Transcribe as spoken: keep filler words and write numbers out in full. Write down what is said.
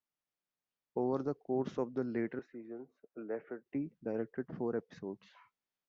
Over the course of the later seasons, Lafferty directed four episodes.